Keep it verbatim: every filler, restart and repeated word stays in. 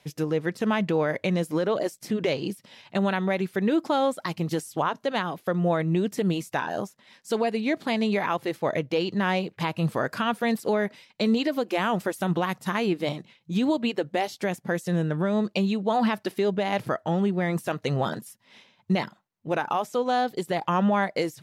delivered to my door in as little as two days. And when I'm ready for new clothes, I can just swap them out for more new to me styles. So whether you're planning your outfit for a date night, packing for a conference, or in need of a gown for some black tie event, you will be the best dressed person in the room and you won't have to feel bad for only wearing something once. Now, what I also love is that Armoire is